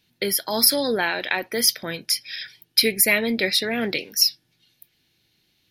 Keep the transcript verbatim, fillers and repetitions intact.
is also allowed at this point to examine their surroundings.